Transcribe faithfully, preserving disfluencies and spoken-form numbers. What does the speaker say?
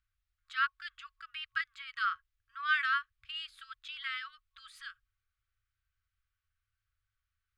ਚੱਕ ਚੁੱਕ ਵੀ ਭੱਜੇ ਦਾ नुहाड़ा फ्ही सोची लैओ तुस।